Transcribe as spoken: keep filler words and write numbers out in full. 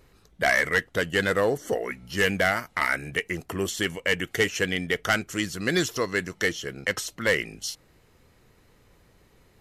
Director General for Gender and Inclusive Education in the country's Ministry of Education, explains.